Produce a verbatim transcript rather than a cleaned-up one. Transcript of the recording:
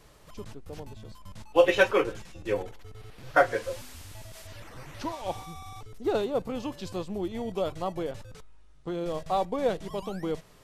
Что ты, команда сейчас? Вот я сейчас круто сделал. Как это? Чё? Я, я прыжок чисто жму и удар на Б. А, Б и потом Б.